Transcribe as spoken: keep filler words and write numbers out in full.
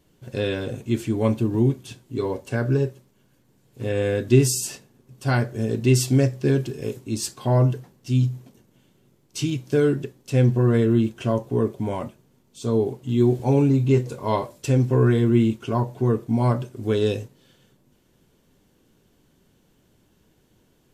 uh, if you want to root your tablet. Uh, this type, uh, this method uh, is called tethered temporary clockwork mod. So you only get a temporary clockwork mod where